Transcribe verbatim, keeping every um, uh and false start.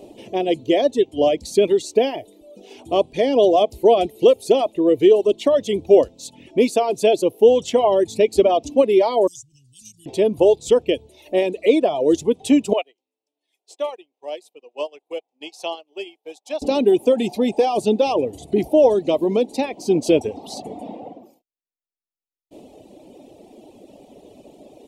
and a gadget-like center stack. A panel up front flips up to reveal the charging ports. Nissan says a full charge takes about twenty hours with a ten volt circuit and eight hours with two twenty. Starting price for the well-equipped Nissan Leaf is just under thirty-three thousand dollars before government tax incentives.